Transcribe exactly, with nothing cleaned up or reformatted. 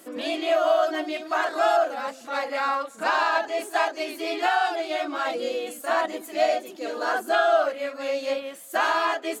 С миллионами порой растворял. Сады, сады зеленые мои, сады цветики лазоревые, сады.